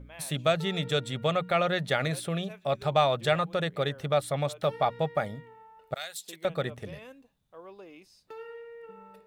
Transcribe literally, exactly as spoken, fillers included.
ଶିବାଜୀ ନିଜ ଜୀବନ କାଳରେ ଜାଣିଶୁଣି ଅଥବା ଅଜାଣତରେ କରିଥିବା ସମସ୍ତ ପାପ ପାଇଁ ପ୍ରାୟଶ୍ଚିତ୍ତ କରିଥିଲେ ।